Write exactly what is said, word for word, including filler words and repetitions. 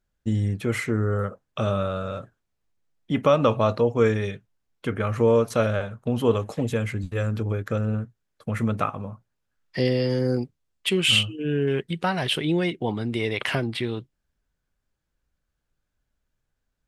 你就是呃，一般的话都会，就比方说在工作的空闲时间，就会跟同事们打嘛。嗯，就嗯是一般来说，因为我们也得看就